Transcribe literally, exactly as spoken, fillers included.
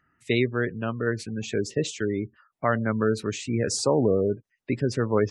favorite numbers in the show's history are numbers where she has soloed because her voice